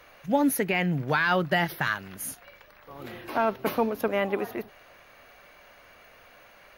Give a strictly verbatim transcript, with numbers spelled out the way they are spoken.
once again wowed their fans. Oh, the performance at the end, it was... It